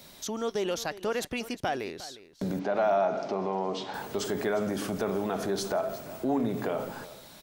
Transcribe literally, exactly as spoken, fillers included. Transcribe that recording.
uno de los actores principales. Invitar a todos los que quieran disfrutar de una fiesta única